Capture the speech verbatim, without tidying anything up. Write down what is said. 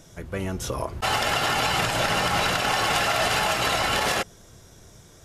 My bandsaw.